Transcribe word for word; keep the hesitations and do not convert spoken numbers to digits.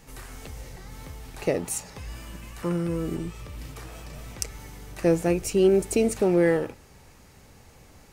kids. Um, because like teens, teens can wear